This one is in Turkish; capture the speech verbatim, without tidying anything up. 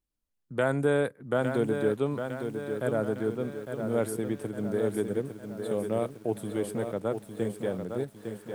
Ben de ben de öyle diyordum. Ben de öyle diyordum. Herhalde diyordum. Üniversiteyi bitirdim de evlenirim. Sonra otuz yaşına kadar denk gelmedi.